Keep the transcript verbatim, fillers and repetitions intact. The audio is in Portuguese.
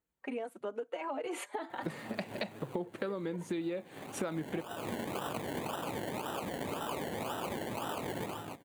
criança toda aterrorizada. Ou pelo menos eu ia, sei lá, me preparar.